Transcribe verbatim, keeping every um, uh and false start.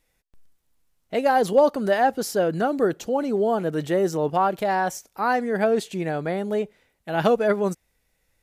Hey guys, welcome to episode number twenty-one of the Jaysville Podcast. I'm your host, Gino Manley, and I hope everyone's